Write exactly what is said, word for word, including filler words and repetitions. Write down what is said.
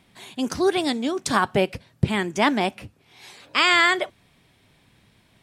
including a new topic, pandemic, and